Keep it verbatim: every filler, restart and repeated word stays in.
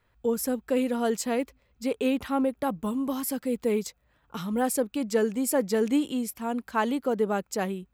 ओ सभ कहि रहल छथि जे एहिठाम एकटा बम भऽ सकैत अछि आ हमरासभकेँ जल्दीसँ जल्दी ई स्थान खाली कऽ देबाक चाही।